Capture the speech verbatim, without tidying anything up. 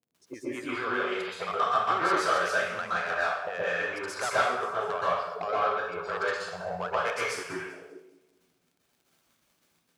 Is really interesting. I'm really sorry to say anything like that. Uh, we discovered before the cross, a lot of it was arrested on what executed.